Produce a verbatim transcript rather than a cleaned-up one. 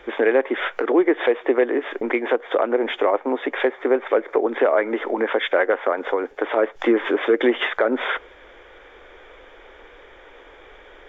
es ein relativ ruhiges Festival ist, im Gegensatz zu anderen Straßenmusikfestivals, weil es bei uns ja eigentlich ohne Verstärker sein soll. Das heißt, es ist wirklich ganz